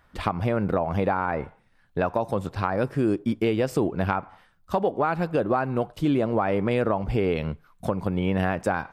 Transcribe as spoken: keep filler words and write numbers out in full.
ทำให้มันร้องให้ได้แล้วก็คนสุดท้ายก็คืออิเอยาสุนะครับเขาบอกว่าถ้าเกิดว่านกที่เลี้ยงไว้ไม่ร้องเพลงคนคนนี้นะฮะจะ